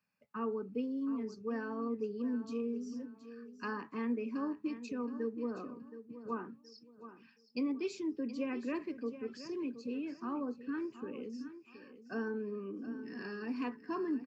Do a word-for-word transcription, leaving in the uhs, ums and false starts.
our being as well, the images, uh, and the whole picture of the world once. In addition to geographical proximity, our countries um, uh, have common